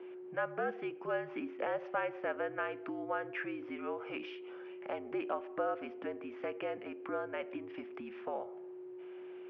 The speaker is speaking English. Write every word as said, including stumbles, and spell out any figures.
Number sequence is S five seven nine two one three zero H and date of birth is twenty-second April nineteen fifty-four.